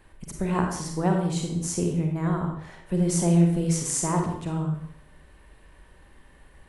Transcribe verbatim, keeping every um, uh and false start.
It's perhaps as well he shouldn't see her now, for they say her face is sadly drawn.